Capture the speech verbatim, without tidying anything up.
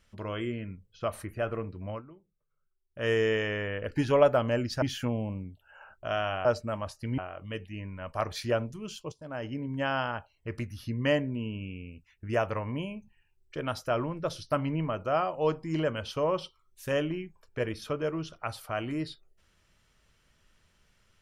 πρωί στο αμφιθέατρο του Μόλου. Ε, ελπίζω όλα τα μέλη σας να μας τιμήσουν με την παρουσία τους, ώστε να γίνει μια επιτυχημένη διαδρομή και να σταλούν τα σωστά μηνύματα ότι η Λεμεσός θέλει περισσότερους ασφαλείς